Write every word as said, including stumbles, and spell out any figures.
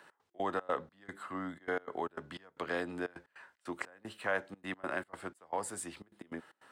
oder Bierkrüge oder Bierbrände, so Kleinigkeiten, die man einfach für zu Hause sich mitnehmen